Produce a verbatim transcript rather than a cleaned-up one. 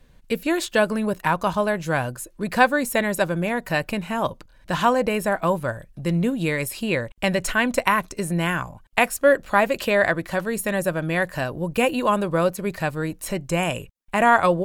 If you're struggling with alcohol or drugs, Recovery Centers of America can help. The holidays are over, the new year is here, and the time to act is now. Expert private care at Recovery Centers of America will get you on the road to recovery today. At our